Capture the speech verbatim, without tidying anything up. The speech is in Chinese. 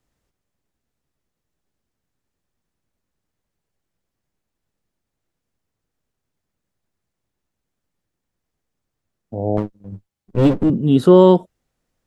哦，你你说